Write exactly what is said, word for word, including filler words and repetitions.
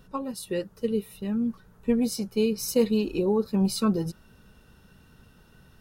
Par la suite, téléfilms, publicités, séries et autres émissions de